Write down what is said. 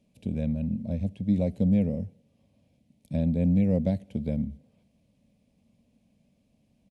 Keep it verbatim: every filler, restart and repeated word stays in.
to them, and I have to be like a mirror and then mirror back to them